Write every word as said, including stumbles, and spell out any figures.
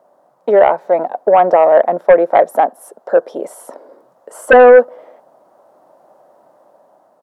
you're offering one dollar and forty-five cents per piece. So